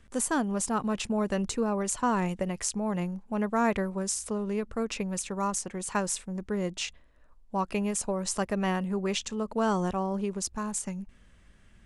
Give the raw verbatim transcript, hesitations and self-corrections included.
The sun was not much more than two hours high the next morning when a rider was slowly approaching Mister Rossiter's house from the bridge, walking his horse like a man who wished to look well at all he was passing.